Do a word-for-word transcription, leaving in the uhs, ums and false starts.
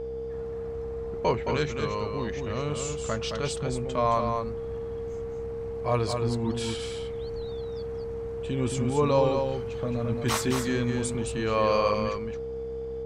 Oh, ich bin oh, echt äh, ruhig, ruhig, ne? Ist kein Stress, Stress momentan. Alles, Alles gut. gut. Tino ist im Urlaub. Ich kann an den P C gehen, muss nicht hier mich